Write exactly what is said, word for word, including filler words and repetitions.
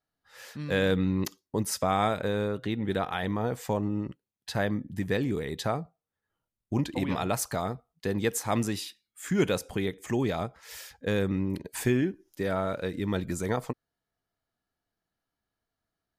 Mhm. Ähm, und zwar äh, reden wir da einmal von Time Devaluator und oh, eben ja. Alaska, denn jetzt haben sich für das Projekt Floja ähm, Phil, der äh, ehemalige Sänger von